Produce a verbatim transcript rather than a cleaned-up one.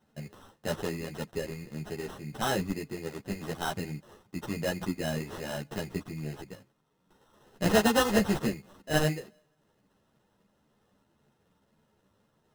And that's how you end up getting into this entirely the thing of the things that happened between them two guys uh, ten, fifteen years ago. And so I thought that was interesting. And